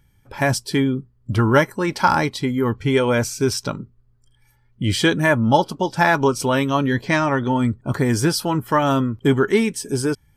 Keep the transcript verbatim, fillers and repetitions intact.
has to directly tie to your P O S system. You shouldn't have multiple tablets laying on your counter going, okay, is this one from Uber Eats? Is this